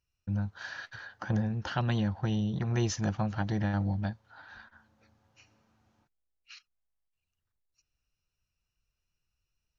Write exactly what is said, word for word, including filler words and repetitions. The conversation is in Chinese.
呢，可能他们也会用类似的方法对待我们。